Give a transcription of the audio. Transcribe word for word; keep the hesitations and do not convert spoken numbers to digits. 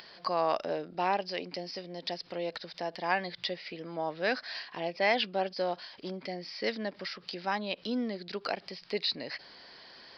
jako bardzo intensywny czas projektów teatralnych czy filmowych, ale też bardzo intensywne poszukiwanie innych dróg artystycznych.